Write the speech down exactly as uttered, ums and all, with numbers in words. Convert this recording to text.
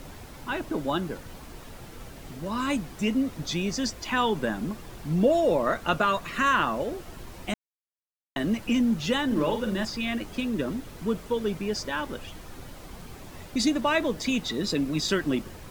I have to wonder, why didn't Jesus tell them more about how and in general the Messianic kingdom would fully be established? You see, the Bible teaches, and we certainly